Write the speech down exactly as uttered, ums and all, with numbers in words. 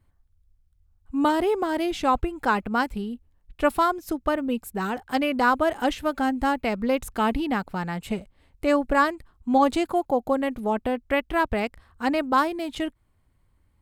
મારે મારે શોપિંગ કાર્ટમાંથી ટ્રૂફાર્મ સુપર મિક્સ દાળ અને ડાબર અશ્વગંધા ટેબ્લેટ્સ કાઢી નાખવાના છે. તે ઉપરાંત મોજેકો કોકોનટ વોટર ટેટ્રાપેક અને બાય નેચર